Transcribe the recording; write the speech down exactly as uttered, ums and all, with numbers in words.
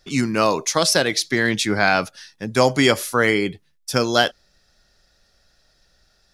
you know, trust that experience you have, and don't be afraid to let